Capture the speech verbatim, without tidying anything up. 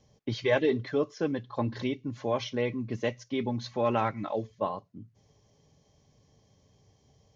Ich werde in Kürze mit konkreten Vorschlägen Gesetzgebungsvorlagen aufwarten.